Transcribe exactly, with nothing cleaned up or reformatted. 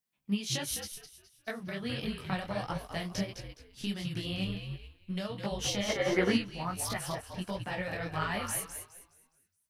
And he's just a really incredible, authentic human being. No bullshit, really wants to help people better their lives.